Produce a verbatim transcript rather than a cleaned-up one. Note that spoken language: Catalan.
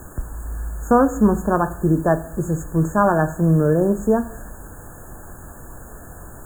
Sols mostrava activitat i s'expulsava la somnolència